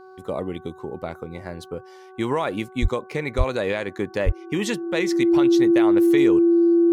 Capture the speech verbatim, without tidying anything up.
you've got a really good quarterback on your hands. But you're right. You've, you've got Kenny Golladay, who had a good day. He was just basically punching it down the field.